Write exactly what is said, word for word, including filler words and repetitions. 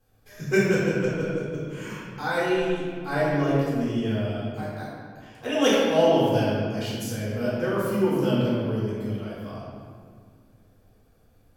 I I liked the, uh, I I I didn't like all of them, I should say, but there were a few of them that were really good, I thought.